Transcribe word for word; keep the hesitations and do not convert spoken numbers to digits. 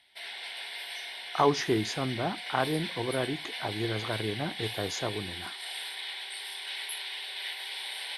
Hauxe izan da haren obrarik adierazgarriena eta ezagunena.